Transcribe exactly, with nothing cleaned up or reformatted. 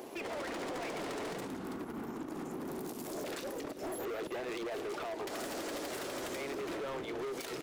before deployed. Your identity has been compromised. Remain in this zone, you will be